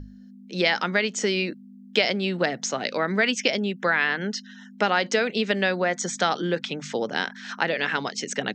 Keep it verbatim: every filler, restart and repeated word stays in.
yeah, I'm ready to get a new website, or I'm ready to get a new brand, but I don't even know where to start looking for that. I don't know how much it's going to